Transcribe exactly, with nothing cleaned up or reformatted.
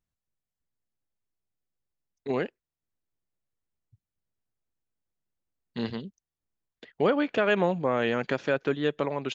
Ouais. Mhm. Ouais, oui, carrément. Bah, il y a un café atelier pas loin de